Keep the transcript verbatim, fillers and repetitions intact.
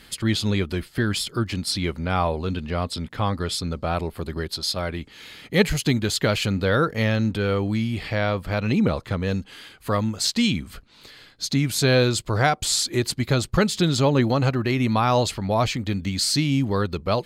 Just recently of the fierce urgency of now, Lyndon Johnson, Congress, and the battle for the Great Society. Interesting discussion there, and uh, we have had an email come in from Steve. Steve says, perhaps it's because Princeton is only one hundred eighty miles from Washington, D C, where the Belt